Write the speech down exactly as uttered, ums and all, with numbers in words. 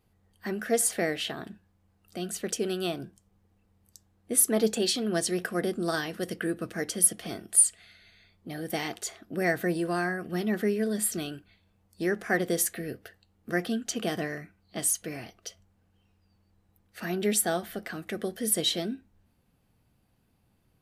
I'm Chris Farashon. Thanks for tuning in. This meditation was recorded live with a group of participants. Know that wherever you are, whenever you're listening, you're part of this group, working together as spirit. Find yourself a comfortable position.